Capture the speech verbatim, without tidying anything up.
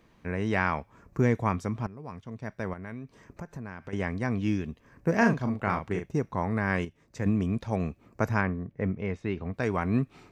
ระยะยาวเพื่อให้ความสัมพันธ์ระหว่างช่องแคบไต้หวันนั้นพัฒนาไปอย่างยั่งยืนโดยอ้างคำกล่าวเปรียบเทียบของนายเฉินหมิงทงประธาน เอ็ม เอ ซี ของไต้หวัน